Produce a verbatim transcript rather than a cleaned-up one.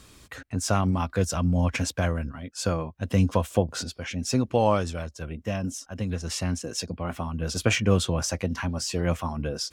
and some markets are more transparent, right? So I think for folks, especially in Singapore, it's relatively dense. I think there's a sense that Singaporean founders, especially those who are second-time or serial founders,